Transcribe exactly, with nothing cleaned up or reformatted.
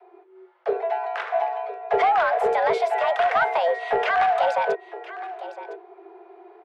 Who wants delicious cake and coffee? Come and get it. Come and get it.